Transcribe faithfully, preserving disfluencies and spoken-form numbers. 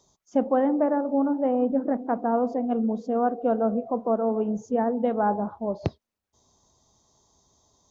Se pueden ver algunos de ellos rescatados en el Museo Arqueológico Provincial de Badajoz.